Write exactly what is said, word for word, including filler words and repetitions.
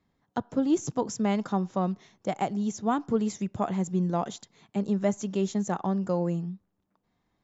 a police spokesman confirmed that at least one police report has been lodged and investigations are ongoing